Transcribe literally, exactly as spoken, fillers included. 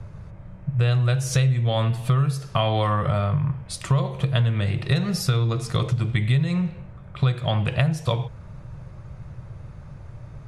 Then let's say we want first our um, stroke to animate in. So let's go to the beginning, click on the end stop.